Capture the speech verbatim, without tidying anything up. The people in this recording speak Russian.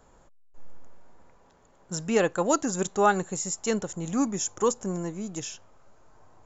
сбер а кого ты из виртуальных ассистентов не любишь просто ненавидишь